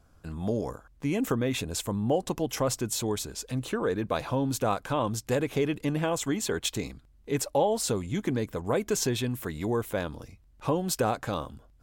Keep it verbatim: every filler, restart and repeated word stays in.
and more. The information is from multiple trusted sources and curated by Homes dot com's dedicated in-house research team. It's all so you can make the right decision for your family. Homes dot com.